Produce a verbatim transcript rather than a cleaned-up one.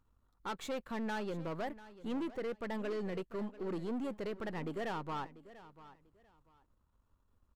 அக்ஷய் கண்ணா என்பவர் இந்தி திரைப்படங்களில் நடிக்கும் ஒரு இந்திய திரைப்பட நடிகர் ஆவார்.